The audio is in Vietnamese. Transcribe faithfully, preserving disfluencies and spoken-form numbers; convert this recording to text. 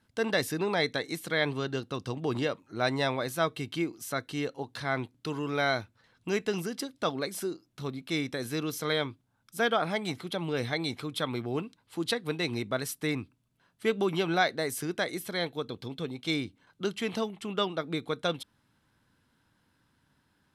Tân đại sứ nước này tại Israel vừa được Tổng thống bổ nhiệm là nhà ngoại giao kỳ cựu Shakir Okan Turullah, người từng giữ chức Tổng lãnh sự Thổ Nhĩ Kỳ tại Jerusalem, giai đoạn hai nghìn không trăm mười đến hai nghìn không trăm mười bốn, phụ trách vấn đề người Palestine. Việc bổ nhiệm lại đại sứ tại Israel của Tổng thống Thổ Nhĩ Kỳ được truyền thông Trung Đông đặc biệt quan tâm.